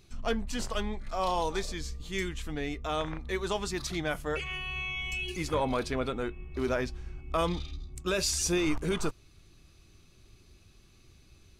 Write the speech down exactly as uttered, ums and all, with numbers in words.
I'm just, I'm, oh, this is huge for me. Um, it was obviously a team effort. He's not on my team, I don't know who that is. Um, let's see, who to